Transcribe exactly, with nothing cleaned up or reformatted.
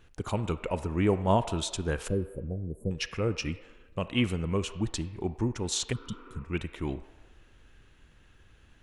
The conduct of the real martyrs to their faith among the French clergy, not even the most witty or brutal skeptic could ridicule.